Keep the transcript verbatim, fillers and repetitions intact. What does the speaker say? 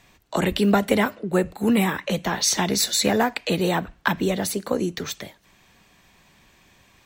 Horrekin batera, webgunea eta sare sozialak ere abiaraziko dituzte.